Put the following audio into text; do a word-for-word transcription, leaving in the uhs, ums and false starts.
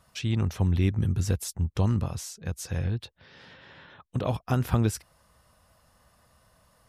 schien und vom Leben im besetzten Donbass erzählt. Und auch Anfang des